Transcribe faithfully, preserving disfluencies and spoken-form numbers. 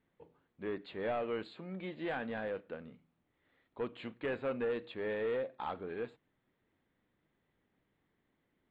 내 죄악을 숨기지 아니하였더니 곧 주께서 내 죄의 악을